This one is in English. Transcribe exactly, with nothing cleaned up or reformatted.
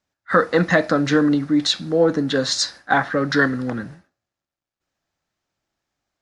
Her impact on Germany reached more than just Afro-German women.